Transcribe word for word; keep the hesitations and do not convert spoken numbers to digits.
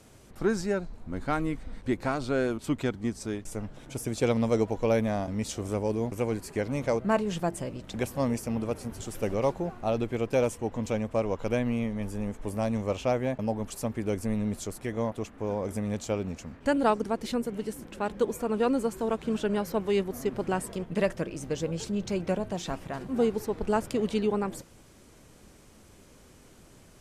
Fryzjer, mechanik, piekarze, cukiernicy. Jestem przedstawicielem nowego pokolenia mistrzów zawodu w zawodzie cukiernika. Mariusz Wacewicz. Gastronomem jestem od dwa tysiące szóstego roku, ale dopiero teraz po ukończeniu paru akademii, między innymi w Poznaniu, w Warszawie, mogłem przystąpić do egzaminu mistrzowskiego tuż po egzaminie trzyletniczym. Ten rok, dwa tysiące dwudziesty czwarty, ustanowiony został rokiem rzemiosła w województwie podlaskim. Dyrektor Izby Rzemieślniczej Dorota Szafran. Województwo podlaskie udzieliło nam